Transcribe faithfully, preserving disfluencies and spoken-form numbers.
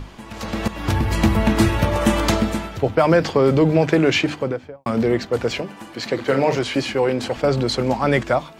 Pour permettre d'augmenter le chiffre d'affaires de l'exploitation, puisqu'actuellement je suis sur une surface de seulement un hectare.